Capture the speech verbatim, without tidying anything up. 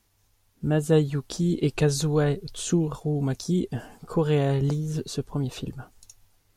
Masayuki et Kazuo Tsurumaki coréalisent ce premier film.